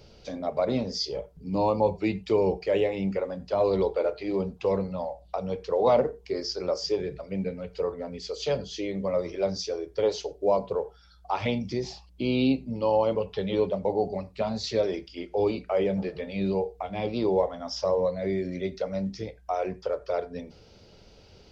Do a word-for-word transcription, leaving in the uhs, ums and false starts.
En apariencia, no hemos visto que hayan incrementado el operativo en torno a nuestro hogar, que es la sede también de nuestra organización. Siguen con la vigilancia de tres o cuatro agentes y no hemos tenido tampoco constancia de que hoy hayan detenido a nadie o amenazado a nadie directamente al tratar de